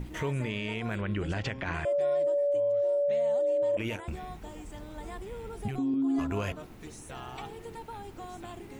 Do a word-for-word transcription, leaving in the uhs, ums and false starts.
พรุ่งนี้มันวันหยุดราชการหรือยังหยุดต่อด้วย